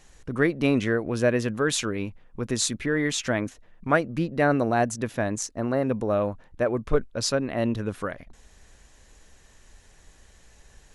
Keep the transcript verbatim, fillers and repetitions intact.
The great danger was that his adversary, with his superior strength, might beat down the lad's defense and land a blow that would put a sudden end to the fray.